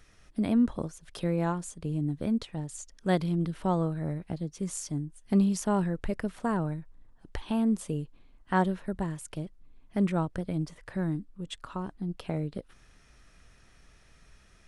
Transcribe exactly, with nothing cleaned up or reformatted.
An impulse of curiosity and of interest led him to follow her at a distance, and he saw her pick a flower, a pansy, out of her basket and drop it into the current, which caught and carried it.